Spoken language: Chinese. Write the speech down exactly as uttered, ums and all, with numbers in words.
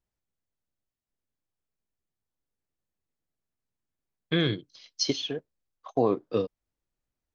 嗯，其实。